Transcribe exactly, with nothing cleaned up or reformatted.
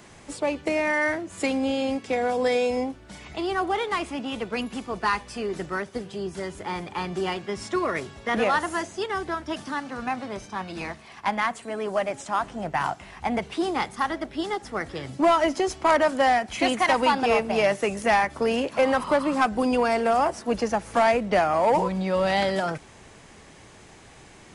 Right there, singing, caroling. And you know, what a nice idea to bring people back to the birth of Jesus and, and the, the story that yes. a lot of us, you know, don't take time to remember this time of year. And that's really what it's talking about. And the peanuts, how did the peanuts work in? Well, it's just part of the treats that we give. Yes, exactly. And of course we have buñuelos, which is a fried dough. Buñuelos.